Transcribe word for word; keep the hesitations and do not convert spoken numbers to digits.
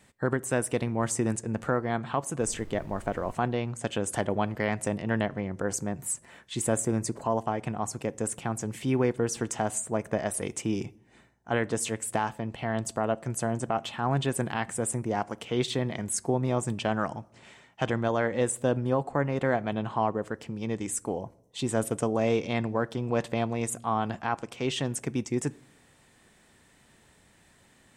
Herbert says getting more students in the program helps the district get more federal funding, such as Title one grants and internet reimbursements. She says students who qualify can also get discounts and fee waivers for tests like the S A T. Other district staff and parents brought up concerns about challenges in accessing the application and school meals in general. Heather Miller is the meal coordinator at Mendenhall River Community School. She says the delay in working with families on applications could be due to